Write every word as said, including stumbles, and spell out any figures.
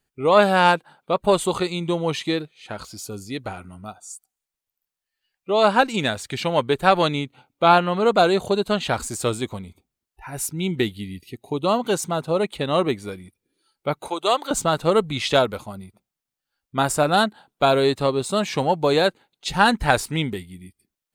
راه حل و پاسخ این دو مشکل شخصی سازی برنامه است. راه حل این است که شما بتوانید برنامه را برای خودتان شخصی سازی کنید. تصمیم بگیرید که کدام قسمت‌ها را کنار بگذارید و کدام قسمت‌ها را بیشتر بخوانید. مثلا برای تابستان شما باید چند تصمیم بگیرید.